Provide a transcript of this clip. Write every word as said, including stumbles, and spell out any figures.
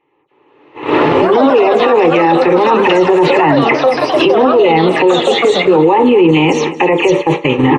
No volem treballar per una empresa de francs i no volem que l'associació guanyi diners per aquesta feina.